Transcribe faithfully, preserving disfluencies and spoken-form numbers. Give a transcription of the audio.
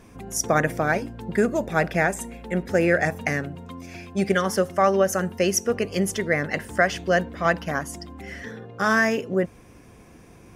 Spotify, Google Podcasts, and Player F M. You can also follow us on Facebook and Instagram at Fresh Blood Podcast. I would